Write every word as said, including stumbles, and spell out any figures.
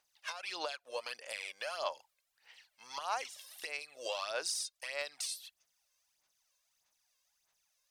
How do you let woman A know? My thing was, and